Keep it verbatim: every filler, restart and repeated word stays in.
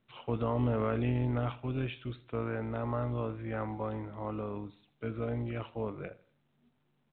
خدامه، ولی نه خودش دوست داره نه من راضیم با این حال و روز. بذارین یه خورده